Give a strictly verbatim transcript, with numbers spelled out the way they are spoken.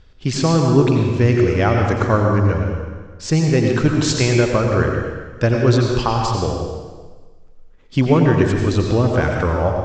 He saw him looking vaguely out of the car window, saying that he couldn't stand up under it, that it was impossible. He wondered if it was a bluff after all.